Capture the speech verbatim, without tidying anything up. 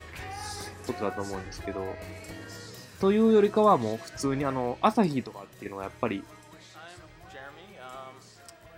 ことだと思うんですけど、というよりかはもう普通にあの、アサヒとかっていうのがやっぱり、